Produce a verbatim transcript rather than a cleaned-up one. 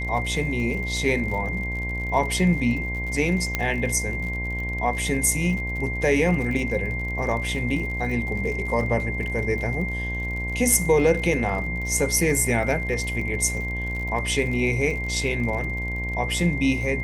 Option A Shane Warne, option B James Anderson, option C Muttiah Muraleedharan और option D Anil Kumble. एक और बार repeat कर देता हूँ, किस बॉलर के नाम सबसे ज्यादा टेस्ट विकेट्स है? ऑप्शन ए है शेन वॉन, ऑप्शन बी है